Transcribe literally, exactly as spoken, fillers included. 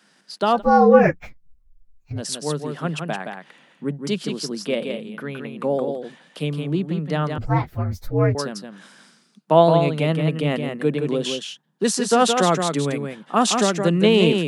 Stop all work! And the swarthy hunchback, ridiculously gay in green and gold, came leaping down the platforms towards him, bawling again and again in good English, "This is Ostrog's doing! Ostrog the knave!